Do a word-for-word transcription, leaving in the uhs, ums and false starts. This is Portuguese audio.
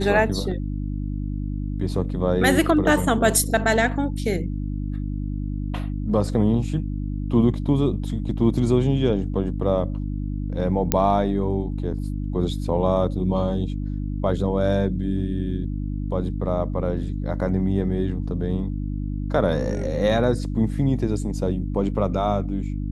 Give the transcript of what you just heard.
pessoal que vai, pejorativo. pessoal que Mas vai, e por computação, exemplo, pode trabalhar com o quê? basicamente tudo que tu, usa- que tu utiliza hoje em dia. A gente pode ir para mobile, que é coisas de celular e tudo mais, página web, pode ir para para academia mesmo também. Cara, é- é Hum, eras tipo infinitas assim, sabe? Pode ir para dados.